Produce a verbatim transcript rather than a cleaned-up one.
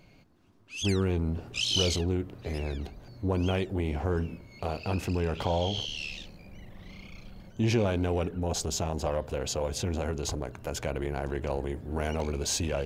We were in Resolute, and one night we heard an unfamiliar call. Usually I know what most of the sounds are up there, so as soon as I heard this, I'm like, that's got to be an ivory gull. We ran over to the sea. I